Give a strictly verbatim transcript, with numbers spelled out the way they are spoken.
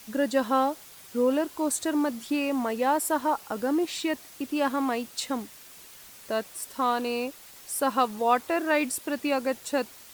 अग्रजः, roller coaster मध्ये मया सह अगमिष्यत् इति अहम् ऐच्छम्। तत् स्थाने सः वाटर् रैड्स् प्रति अगच्छत्।